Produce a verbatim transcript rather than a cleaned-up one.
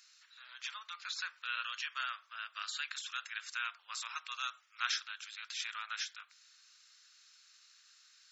جناب دکتر صاحب، راجع به بحثایی که صورت گرفته وضاحت داده نشده، جزئیاتش ارائه نشده.